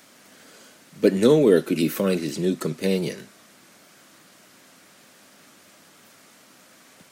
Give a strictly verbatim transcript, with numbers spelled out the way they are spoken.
But nowhere could he find his new companion.